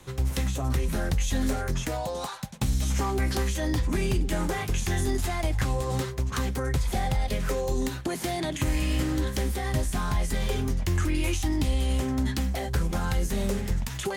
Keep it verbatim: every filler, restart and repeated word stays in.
Strong reflection, virtual. Strong reflection, redirection. Synthetical, hypothetical. Within a dream, synthesizing, creationing, echo rising.